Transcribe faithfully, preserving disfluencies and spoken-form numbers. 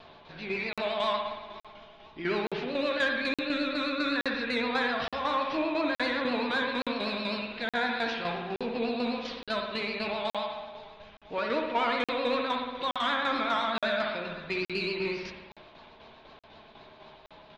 كثيرا يوفون بالنذر ويخافون يوما كان شره مستطيرا ويطعمون الطعام على حبه